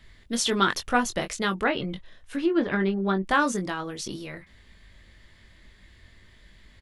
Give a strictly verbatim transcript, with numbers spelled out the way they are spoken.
Mister Mott's prospects now brightened, for he was earning one thousand dollars a year.